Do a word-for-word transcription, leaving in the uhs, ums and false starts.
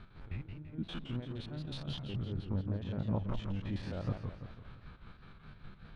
Opportunity South.